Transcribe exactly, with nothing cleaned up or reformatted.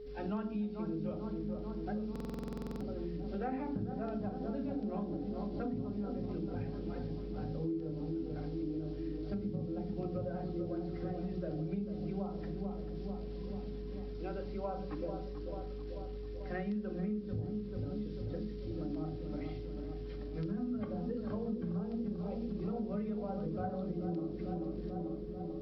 and not eating as well. And so that happens. Now, don't get me wrong. Some people, you know, they feel bad. Oh, you know, you know. Some people, like one brother asked me once, can I use that mint siwak? You know the siwak? Can I use the mint one? Just, just to keep my mouth fresh. Remember that this whole mind and heart, you don't worry about the battle in your mouth.